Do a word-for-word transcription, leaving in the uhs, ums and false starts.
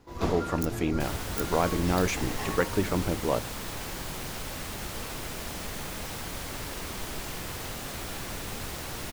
called from the female, deriving nourishment directly from her blood.